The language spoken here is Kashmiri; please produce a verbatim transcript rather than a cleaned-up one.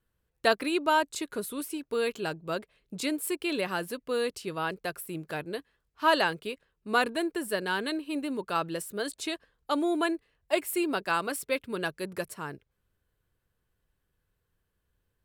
تقریبات چھِ خصوٗصی پٲٹھۍ لَگ بَگ جنسہٕ کہِ لحاظٕ پٲٹھۍ یِوان تقسیٖم کرنہٕ، حالانٛکہِ مردن تہٕ زنانَن ہٕنٛدِ مُقابلَس منٛز چھِ عموٗمَن أکسی مقامَس پٮ۪ٹھ منعقد گژھَان۔